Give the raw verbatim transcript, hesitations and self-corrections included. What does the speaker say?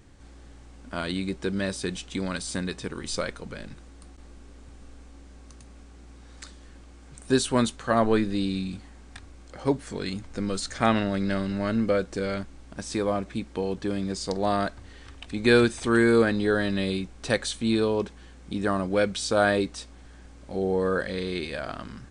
uh, you get the message, do you want to send it to the recycle bin? This one's probably the, hopefully, the most commonly known one, but uh, I see a lot of people doing this a lot. If you go through and you're in a text field, either on a website or a um,